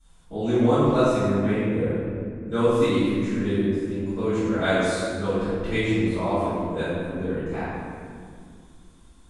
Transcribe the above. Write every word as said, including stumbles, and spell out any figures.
Only one blessing remained there. No thief intruded into the enclosure, as no temptation was offered them from their attack.